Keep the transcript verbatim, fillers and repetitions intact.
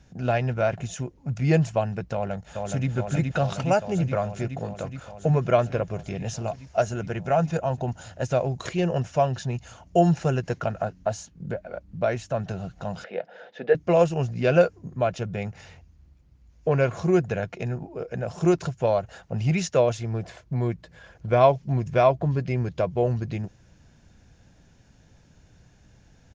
lyne werk so weens wanbetaling. So die publiek kan glad nie die brandweer kontak om 'n brand te rapporteer. As hulle, as hulle by die brandweer aankom, is daar ook geen ontvangs nie om vir hulle te kan as bystand te kan gee. So dit plaas ons die hele Matjhabeng onder groot druk en in 'n groot gevaar, want hierdie stasie moet moet wel moet welkom bedien, moet Thabong bedien.